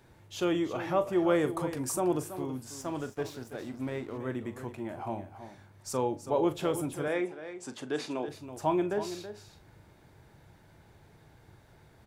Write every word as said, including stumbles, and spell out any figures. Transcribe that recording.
show you a healthier way of cooking some of the foods, some of the dishes that you may already be cooking at home. So what we've chosen today is a traditional Tongan dish.